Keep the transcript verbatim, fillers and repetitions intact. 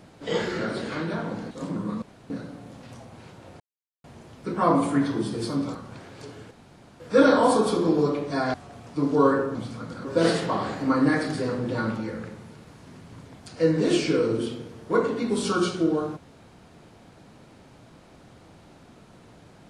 Let's find out. So I'm going to run that. The problem is free tools take some time. Then I also took a look at the word Best Buy in my next example down here. And this shows what do people search for